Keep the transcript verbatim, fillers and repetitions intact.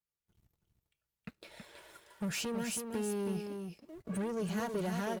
Or she must, she must be, be really happy to have